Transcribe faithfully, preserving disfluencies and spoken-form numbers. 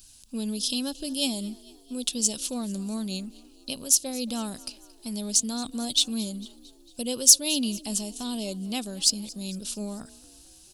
When we came up again, which was at four in the morning, it was very dark, and there was not much wind, but it was raining as I thought I had never seen it rain before.